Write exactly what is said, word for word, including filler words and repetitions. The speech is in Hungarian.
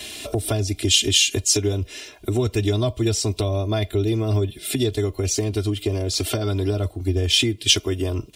pofázik, és, és egyszerűen volt egy olyan nap, hogy azt mondta Michael Lehman, hogy figyeljetek, akkor ezt szerinted úgy kéne először felvenni, hogy lerakunk ide egy sírt, és akkor egy ilyen